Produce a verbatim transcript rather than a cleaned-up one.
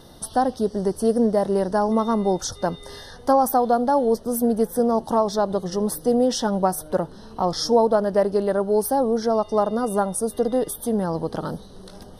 Кепілді тегін дәрілерді алмаған болып шықты. Талас ауданда отыз медициналық құрал жабдық жұмыс істемей шаң басып тұр. Ал Шу ауданы дәрігерлері болса өз жалақыларына заңсыз түрде үстеме алып отырған.